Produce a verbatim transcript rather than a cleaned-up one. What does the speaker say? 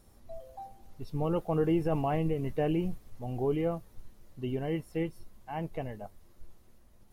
Smaller quantities are mined in Italy, Mongolia, the United States, and Canada.